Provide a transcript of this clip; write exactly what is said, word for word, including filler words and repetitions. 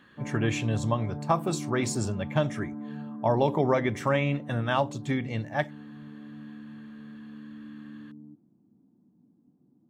Tradition is among the toughest races in the country. Our local rugged terrain and an altitude in excess